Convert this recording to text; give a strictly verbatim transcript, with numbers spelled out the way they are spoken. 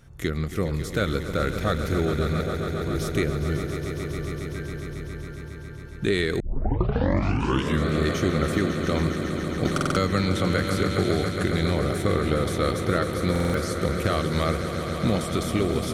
Från stället där taggtråden är stenmur. Det är juni tjugohundrafjorton och övern som växer på åkern i norra Förlösa strax nordväst om Kalmar måste slås